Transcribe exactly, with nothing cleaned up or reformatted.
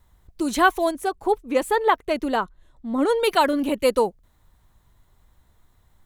तुझ्या फोनचं खूप व्यसन लागतंय तुला, म्हणून मी काढून घेतेय तो.